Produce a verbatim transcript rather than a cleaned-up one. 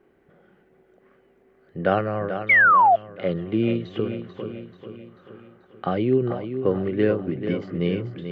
Donald and Lee Sun Sun. Are you not familiar with these names?